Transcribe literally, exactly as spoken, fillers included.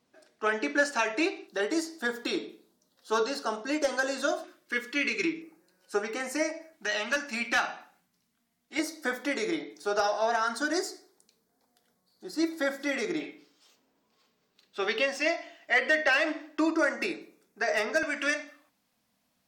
twenty plus thirty, that is fifty. So this complete angle is of fifty degree. So we can say the angle theta is fifty degree. So the, our answer is, you see, fifty degree. So we can say at the time two twenty, the angle between